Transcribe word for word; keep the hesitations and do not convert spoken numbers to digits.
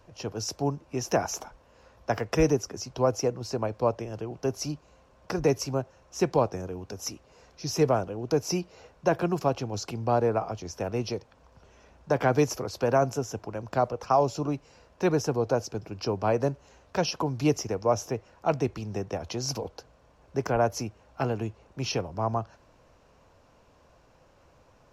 Ce vă spun este asta. Dacă credeți că situația nu se mai poate înrăutăți, credeți-mă, se poate înrăutăți. Și se va înrăutăți dacă nu facem o schimbare la aceste alegeri. Dacă aveți vreo speranță să punem capăt haosului, trebuie să votați pentru Joe Biden, ca și cum viețile voastre ar depinde de acest vot. Declarații ale lui Michelle Obama